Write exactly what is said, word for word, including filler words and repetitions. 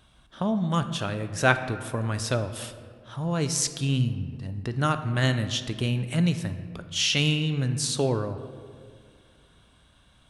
How much I exacted for myself, how I schemed and did not manage to gain anything but shame and sorrow.